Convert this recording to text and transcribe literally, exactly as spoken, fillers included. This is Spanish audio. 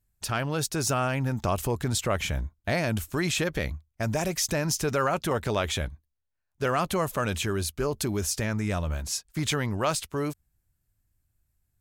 Timeless design and thoughtful construction, and free shipping, and that extends to their outdoor collection. Their outdoor furniture is built to withstand the elements, featuring rust-proof.